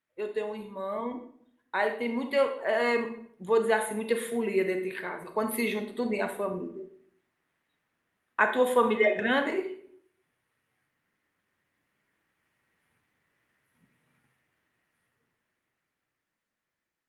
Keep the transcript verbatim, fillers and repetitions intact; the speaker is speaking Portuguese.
Eu tenho um irmão, aí tem muita, é, vou dizer assim, muita folia dentro de casa, quando se junta tudo em a família. A tua família é grande?